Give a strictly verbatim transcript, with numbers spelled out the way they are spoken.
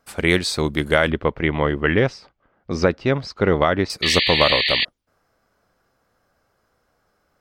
Рельсы убегали по прямой в лес, затем скрывались за поворотом.